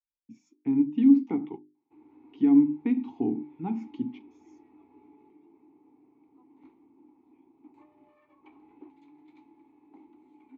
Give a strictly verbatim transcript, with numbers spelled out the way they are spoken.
En tiu stato, kiam Petro naskiĝis,